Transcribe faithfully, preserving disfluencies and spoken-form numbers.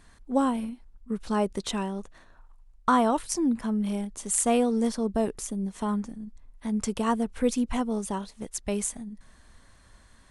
"Why," replied the child, "I often come here to sail little boats in the fountain, and to gather pretty pebbles out of its basin."